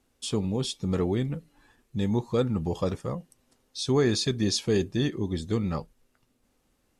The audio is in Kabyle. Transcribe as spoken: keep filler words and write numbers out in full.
Semmus n tmerwin n yimukan n Buxalfa, swayes i d-yesfaydi ugezdu-nneɣ.